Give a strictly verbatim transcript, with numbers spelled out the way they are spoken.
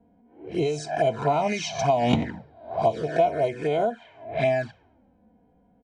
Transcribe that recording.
is a brownish tone. I'll put that right there. And